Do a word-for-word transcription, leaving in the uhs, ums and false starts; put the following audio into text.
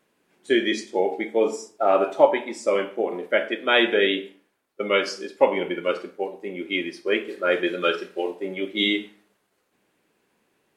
to this talk because uh, the topic is so important. In fact, it may be the most, it's probably going to be the most important thing you'll hear this week. It may be the most important thing you'll hear